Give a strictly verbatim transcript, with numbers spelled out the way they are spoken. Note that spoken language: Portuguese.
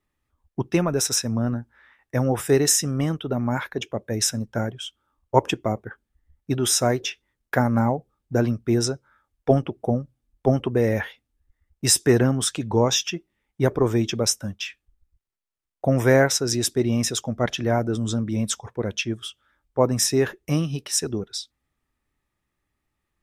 O tema dessa semana é um oferecimento da marca de papéis sanitários OptiPaper e do site canal da limpeza ponto com ponto br. Esperamos que goste e aproveite bastante. Conversas e experiências compartilhadas nos ambientes corporativos podem ser enriquecedoras.